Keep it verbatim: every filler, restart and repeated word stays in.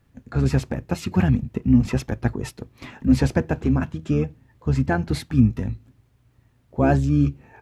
cosa si aspetta? Sicuramente non si aspetta questo, non si aspetta tematiche così tanto spinte, quasi